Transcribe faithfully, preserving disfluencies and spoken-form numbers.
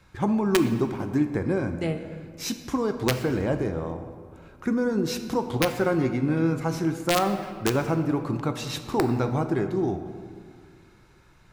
현물로 인도 받을 때는 네. 십 퍼센트의 부가세를 내야 돼요. 그러면은 십 퍼센트 부가세란 얘기는 사실상 내가 산 뒤로 금값이 십 퍼센트 오른다고 하더라도